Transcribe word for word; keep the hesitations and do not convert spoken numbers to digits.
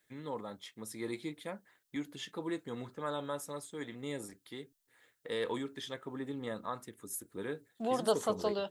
oradan çıkması gerekirken yurt dışı kabul etmiyor. Muhtemelen ben sana söyleyeyim, ne yazık ki e, o yurt dışına kabul edilmeyen Antep fıstıkları bizim Burada soframıza satılıyor.